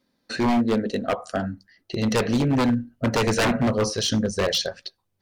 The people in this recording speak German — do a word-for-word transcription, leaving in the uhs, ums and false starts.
fühlen wir mit den Opfern, den Hinterbliebenen und der gesamten russischen Gesellschaft.